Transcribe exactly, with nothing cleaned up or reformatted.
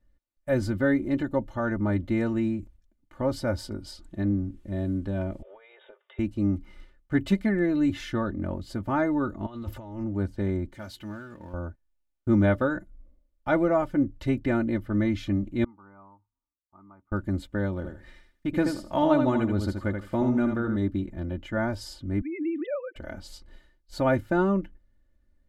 as a very integral part of my daily processes and and uh, ways of taking particularly short notes. If I were on the phone with a customer or whomever, I would often take down information in Braille on my Perkins Brailler because, because all I wanted was a quick phone number, maybe an address, maybe an email address. So I found